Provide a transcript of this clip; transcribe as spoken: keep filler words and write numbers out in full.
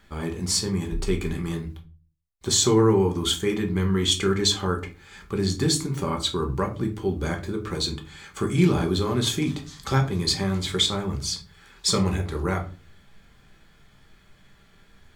And Simeon had taken him in. The sorrow of those faded memories stirred his heart, but his distant thoughts were abruptly pulled back to the present, for Eli was on his feet, clapping his hands for silence. Someone had to rap